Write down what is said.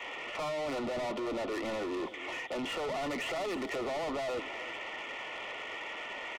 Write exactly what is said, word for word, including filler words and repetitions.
phone, and then I'll do another interview. And so I'm excited because all of that is